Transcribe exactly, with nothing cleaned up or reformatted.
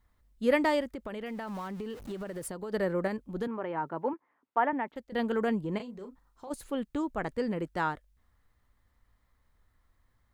இரண்டாயிரத்து பன்னிரண்டாம் ஆண்டில் இவரது சகோதரருடன் முதன்முறையாகவும், பல நட்சத்திரங்களுடன் இணைந்தும் ஹவுஸ்ஃபுல் டூ படத்தில் நடித்தார்.